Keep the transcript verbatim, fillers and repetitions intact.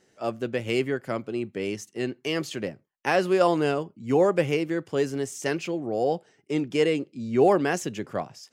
of the behavior company based in Amsterdam. As we all know, your behavior plays an essential role in getting your message across.